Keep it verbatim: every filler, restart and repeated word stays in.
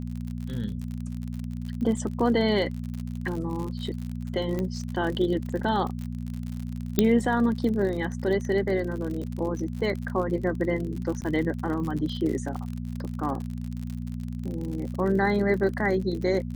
うん。で、そこで、あの、出展した技術が、ユーザーの気分やストレスレベルなどに応じて香りがブレンドされるアロマディフューザーとか、えーオンラインウェブ会議で